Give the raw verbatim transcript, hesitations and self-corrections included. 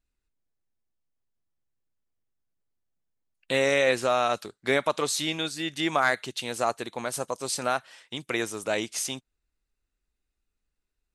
É, exato. Ganha patrocínios e de marketing, exato. Ele começa a patrocinar empresas, daí que sim.